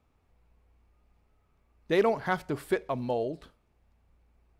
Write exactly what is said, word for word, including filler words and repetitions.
They don't have to fit a mold.